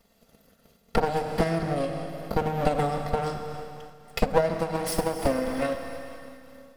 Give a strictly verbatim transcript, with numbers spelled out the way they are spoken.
proiettarmi con un binocolo che guarda verso la terra.